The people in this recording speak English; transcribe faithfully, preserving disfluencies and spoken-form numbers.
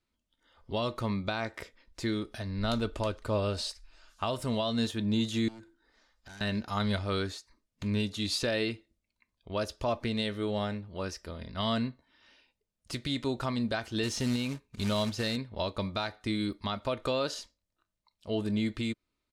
Welcome back to another podcast, Health and Wellness with Niju, and I'm your host, Niju Say. What's popping, everyone? What's going on? To people coming back listening, you know what I'm saying? Welcome back to my podcast. All the new people,